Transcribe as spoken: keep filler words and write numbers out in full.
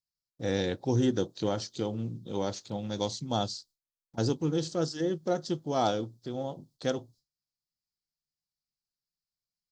é, corrida, porque eu acho que é um, eu acho que é um negócio massa. Mas eu planejo fazer para tipo, ah, eu tenho uma- quero